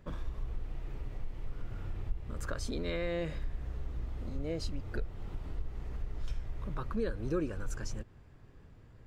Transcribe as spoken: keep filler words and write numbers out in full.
懐かしいね。いいねシビック。これバックミラーの緑が懐かしいね。